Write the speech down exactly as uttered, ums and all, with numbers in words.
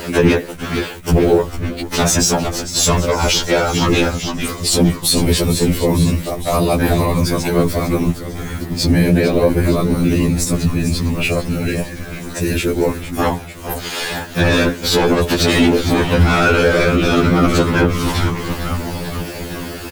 vet, två klasser som drar härska manér som, som vi känner till från alla delar av den svenska välfärden, som är en del av hela den lean-strategin som de har kört nu i tio till tjugo år. Ja. Eh, så vad tycker ni om den här lönemötet nu?